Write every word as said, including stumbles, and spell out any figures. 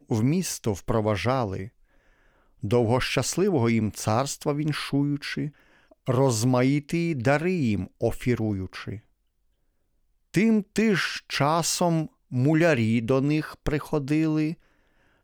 в місто впроважали, довгощасливого їм царства віншуючи, розмаїті дари їм офіруючи. Тим ти ж часом мулярі до них приходили,